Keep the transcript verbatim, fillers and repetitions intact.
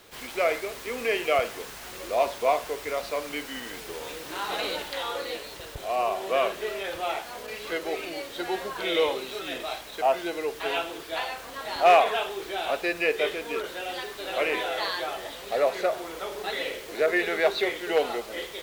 Dus laico, e un è laico. La sbacco che la san bevuto. Ah, va. C'est beaucoup, c'est beaucoup plus long ici. C'est ah. plus développé. Ah, attendez, attendez. Allez. Alors ça, vous avez une version plus longue.